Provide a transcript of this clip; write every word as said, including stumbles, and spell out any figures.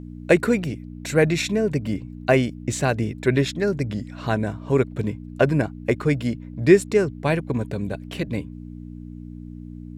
ꯑꯩꯈꯣꯏꯒꯤ ꯇ꯭ꯔꯦꯗꯤꯁꯅꯦꯜꯗꯒꯤ ꯑꯩ ꯏꯁꯥꯗꯤ ꯇ꯭ꯔꯦꯗꯤꯁꯅꯦꯜꯗꯒꯤ ꯍꯥꯟꯅ ꯍꯧꯔꯛꯄꯅꯤ ꯑꯗꯨꯅ ꯑꯩꯈꯣꯏꯒꯤ ꯗꯤꯖꯤꯇꯦꯜ ꯄꯥꯏꯔꯛꯄ ꯃꯇꯝꯗ ꯈꯦꯠꯅꯩ꯫